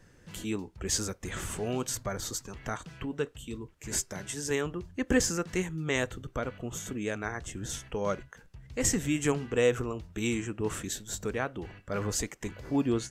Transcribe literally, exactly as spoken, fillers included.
Aquilo precisa ter fontes para sustentar tudo aquilo que está dizendo e precisa ter método para construir a narrativa histórica. Esse vídeo é um breve lampejo do ofício do historiador, para você que tem curiosidade